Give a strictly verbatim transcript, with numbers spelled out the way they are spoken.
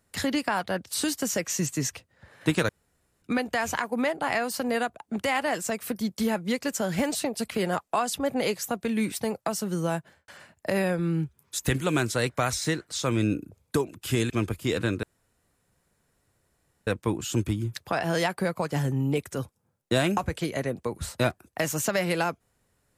kritikere, der synes, det er sexistisk. Det kan der. Men deres argumenter er jo så netop, det er det altså ikke, fordi de har virkelig taget hensyn til kvinder, også med den ekstra belysning og så videre. Øhm... Stempler man sig ikke bare selv som en dum kælde, man parkerer den der, der bås som pige? Prøv, havde jeg kørekort, jeg havde nægtet ja, ikke? at parkere i den bås. Ja. Altså, så vil jeg hellere